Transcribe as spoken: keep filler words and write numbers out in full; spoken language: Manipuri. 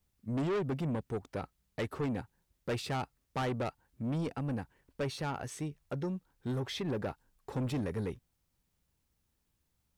ꯃꯤꯑꯣꯏꯕꯒꯤ ꯃꯄꯣꯛꯇ ꯑꯩꯈꯣꯏꯅ ꯄꯩꯁꯥ ꯄꯥꯏꯕ ꯃꯤ ꯑꯃꯅ ꯄꯩꯁꯥ ꯑꯁꯤ ꯑꯗꯨꯝ ꯂꯧꯁꯤꯜꯂꯒ ꯈꯣꯝꯖꯤꯜꯂꯒ ꯂꯩ꯫